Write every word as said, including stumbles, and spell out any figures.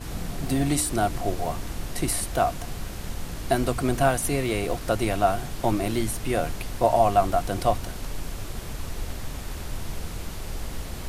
Du lyssnar på Tystad, en dokumentärserie i åtta delar om Elise Björk och Arlanda-attentatet.